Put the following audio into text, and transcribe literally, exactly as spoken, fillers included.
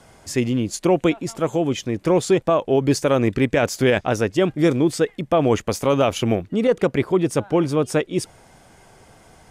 соединить стропы и страховочные тросы по обе стороны препятствия, а затем вернуться и помочь пострадавшему. Нередко приходится пользоваться и